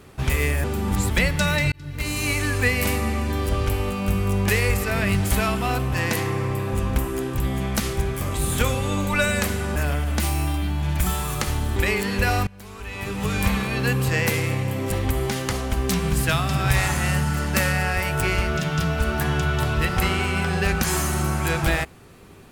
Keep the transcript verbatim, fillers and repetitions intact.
Her spænder en bilvind, blæser en sommerdag, og solen er melder på det røde tag. Så er han der igen, den lille gule mand.